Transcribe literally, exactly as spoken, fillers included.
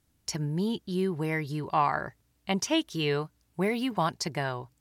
to meet you where you are and take you where you want to go.